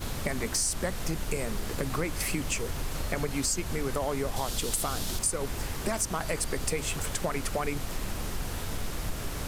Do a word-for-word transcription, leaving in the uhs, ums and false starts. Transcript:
and expected end, a great future. And when you seek me with all your heart, you'll find it. So that's my expectation for twenty twenty.